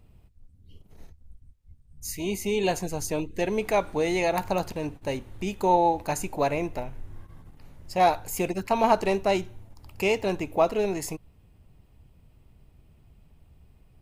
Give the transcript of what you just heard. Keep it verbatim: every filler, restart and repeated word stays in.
Sí, sí, la sensación térmica puede llegar hasta los treinta y pico, casi cuarenta. O sea, si ahorita estamos a treinta y, ¿qué? treinta y cuatro, treinta y cinco.